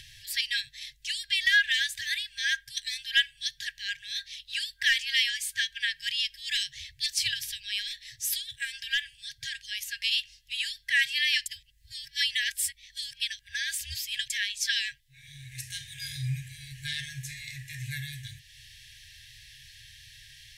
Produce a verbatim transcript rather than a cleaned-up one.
छैन। त्यो बेला राजधानी मागको आन्दोलन मत्थर पार्न यो कार्यालय स्थापना गरिएको र पछिल्लो समय सो आन्दोलन मत्थर भइसके यो कार्यालय तैनात होइन नास्नु सिनोटाइ छ। स्थापना हुनुको कारण चाहिँ त्यतिखेर